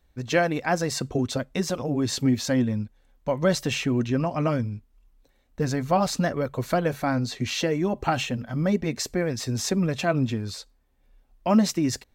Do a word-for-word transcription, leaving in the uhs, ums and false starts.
The journey as a supporter isn't always smooth sailing, but rest assured you're not alone. There's a vast network of fellow fans who share your passion and may be experiencing similar challenges. Honesty is